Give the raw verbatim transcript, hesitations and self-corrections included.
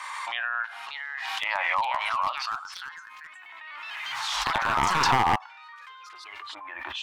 Meter. Meter. G I O on front. And then on top, we can get a good